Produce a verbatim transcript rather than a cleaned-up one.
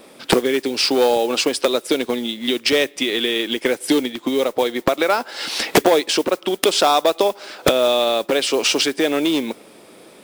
troverete un suo, una sua installazione con gli oggetti e le, le creazioni di cui ora poi vi parlerà, e poi soprattutto sabato eh, presso Société Anonyme